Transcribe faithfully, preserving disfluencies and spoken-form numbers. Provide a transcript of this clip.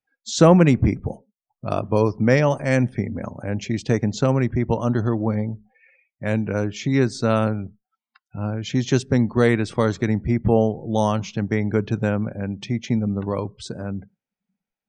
so many people, uh, both male and female, and she's taken so many people under her wing, and uh, she is uh, uh, she's just been great as far as getting people launched and being good to them and teaching them the ropes. And